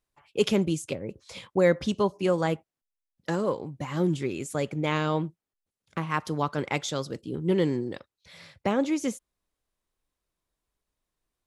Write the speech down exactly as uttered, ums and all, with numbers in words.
it can be scary, where people feel like, oh, boundaries, like now I have to walk on eggshells with you. No, no, no, no. Boundaries is